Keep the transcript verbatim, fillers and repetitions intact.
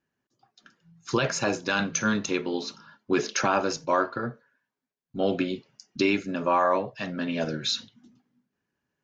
Flex has done turntables with Travis Barker, Moby, Dave Navarro and many others.